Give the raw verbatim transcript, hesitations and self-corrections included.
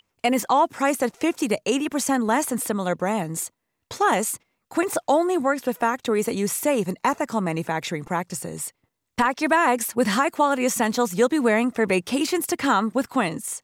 And is all priced at fifty to eighty percent less than similar brands. Plus, Quince only works with factories that use safe and ethical manufacturing practices. Pack your bags with high-quality essentials you'll be wearing for vacations to come with Quince.